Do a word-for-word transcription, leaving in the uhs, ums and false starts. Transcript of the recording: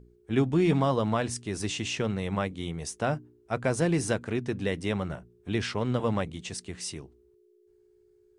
Любые мало-мальски защищенные магией места оказались закрыты для демона, лишенного магических сил.